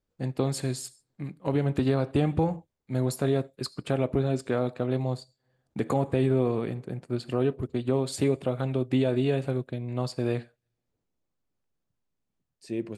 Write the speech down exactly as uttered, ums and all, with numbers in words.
Entonces, mm, obviamente lleva tiempo. Me gustaría escuchar la próxima vez que, ha- que hablemos de cómo te ha ido en, en tu desarrollo, porque yo sigo trabajando día a día, es algo que no se deja. Sí, pues